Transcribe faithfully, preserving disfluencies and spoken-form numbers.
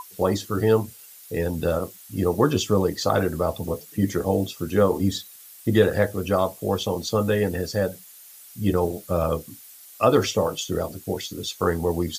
place for him. And, uh, you know, we're just really excited about the, what the future holds for Joe. He's, he did a heck of a job for us on Sunday and has had, you know, uh, other starts throughout the course of the spring where we've